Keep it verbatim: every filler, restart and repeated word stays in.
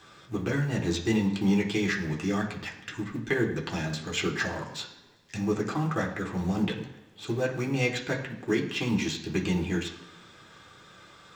The Baronet has been in communication with the architect who prepared the plans for Sir Charles, and with a contractor from London, so that we may expect great changes to begin here.